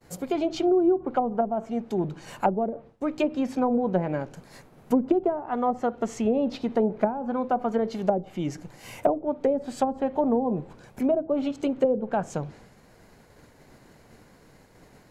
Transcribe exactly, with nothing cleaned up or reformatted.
Porque a gente diminuiu por causa da vacina e tudo. Agora, por que que isso não muda, Renata? Por que que a, a nossa paciente que está em casa não está fazendo atividade física? É um contexto socioeconômico. Primeira coisa, a gente tem que ter educação.